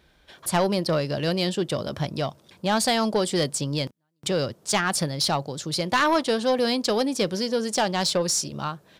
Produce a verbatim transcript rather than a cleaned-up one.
财务面只有一个流年数久的朋友，你要善用过去的经验，就有加成的效果出现。大家会觉得说流年久，温妮姐不是就是叫人家休息吗？